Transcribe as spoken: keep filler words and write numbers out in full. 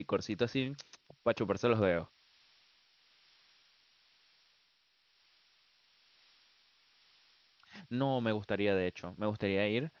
picorcito así para chuparse los dedos. No, me gustaría, de hecho, me gustaría ir,